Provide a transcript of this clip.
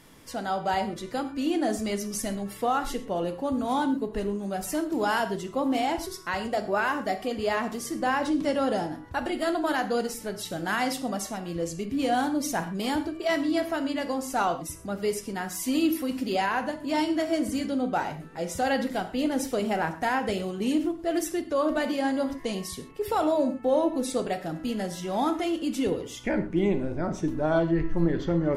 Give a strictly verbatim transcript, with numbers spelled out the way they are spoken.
O bairro de Campinas, mesmo sendo um forte polo econômico pelo número acentuado de comércios, ainda guarda aquele ar de cidade interiorana, abrigando moradores tradicionais como as famílias Bibiano, Sarmento e a minha família Gonçalves, uma vez que nasci e fui criada e ainda resido no bairro. A história de Campinas foi relatada em um livro pelo escritor Bariane Hortêncio, que falou um pouco sobre a Campinas de ontem e de hoje. Campinas é uma cidade que começou em mil